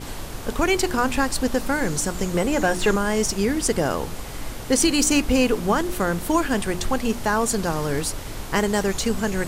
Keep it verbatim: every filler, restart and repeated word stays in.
according to contracts with the firm, something many of us surmised years ago. The C D C paid one firm four hundred twenty thousand dollars and another two hundred